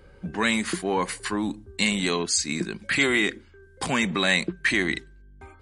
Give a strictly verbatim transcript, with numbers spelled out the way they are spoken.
bring forth fruit in your season. Period. Point blank. Period.